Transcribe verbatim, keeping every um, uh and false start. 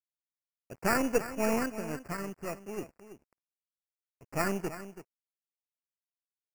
A time to plant and a time to uproot. A time to